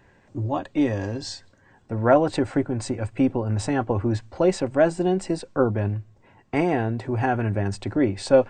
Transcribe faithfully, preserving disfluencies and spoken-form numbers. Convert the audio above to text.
What is the relative frequency of people in the sample whose place of residence is urban and who have an advanced degree? So